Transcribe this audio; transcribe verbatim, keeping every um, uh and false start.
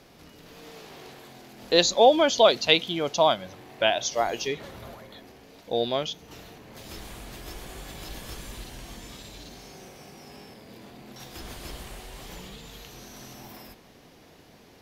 It's almost like taking your time is a better strategy. Almost.